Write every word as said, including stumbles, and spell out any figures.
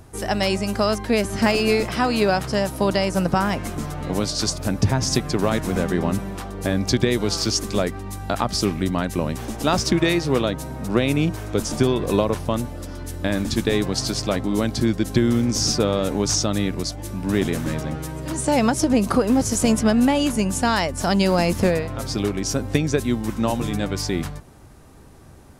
It's an amazing cause. Chris, how are you, how are you after four days on the bike? It was just fantastic to ride with everyone. And today was just like absolutely mind-blowing. Last two days were like rainy, but still a lot of fun. And today was just like, we went to the dunes, uh, it was sunny, it was really amazing. I was going to say, it must have been cool. You must have seen some amazing sights on your way through. Absolutely, so, things that you would normally never see.